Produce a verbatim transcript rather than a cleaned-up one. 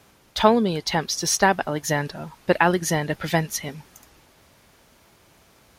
Ptolemy attempts to stab Alexander, but Alexander prevents him.